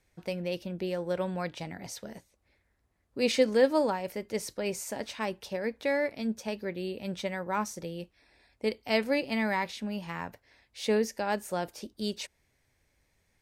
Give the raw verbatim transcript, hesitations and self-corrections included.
something they can be a little more generous with. We should live a life that displays such high character, integrity, and generosity that every interaction we have shows God's love to each.